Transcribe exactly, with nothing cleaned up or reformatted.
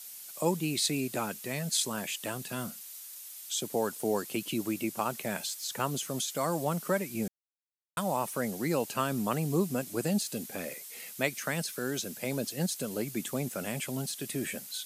odc.dance slash downtown. Support for K Q V D podcasts comes from Star One Credit Union, now offering real-time money movement with Instant Pay. Make transfers and payments instantly between financial institutions.